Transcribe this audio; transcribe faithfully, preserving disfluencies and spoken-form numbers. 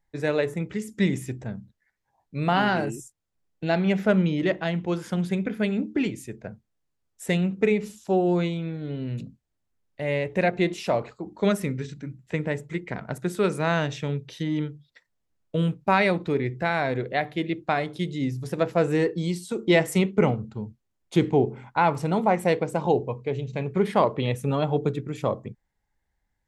ela é sempre explícita. Uhum. Mas, na minha família, a imposição sempre foi implícita. Sempre foi é, terapia de choque. Co- Como assim? Deixa eu te- tentar explicar. As pessoas acham que um pai autoritário é aquele pai que diz: você vai fazer isso e é assim e pronto. Tipo, ah, você não vai sair com essa roupa, porque a gente tá indo pro shopping, essa não é roupa de ir pro shopping.